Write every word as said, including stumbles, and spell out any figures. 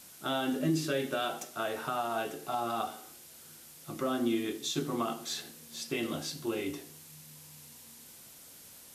and inside that I had a, a brand new Supermax stainless blade.